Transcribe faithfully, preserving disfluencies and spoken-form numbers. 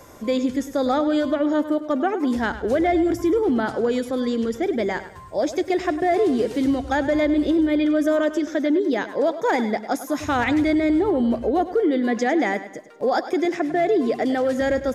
يديه في الصلاة ويضعها فوق بعضها ولا يرسلهما ويصلي مسربلا. واشتكى الحباري في المقابلة من إهمال الوزارات الخدمية وقال: الصحة عندنا النوم وكل المجالات. وأكد الحباري أن وزارة